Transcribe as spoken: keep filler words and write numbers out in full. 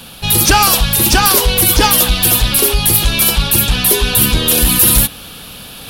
Jump, jump, jump.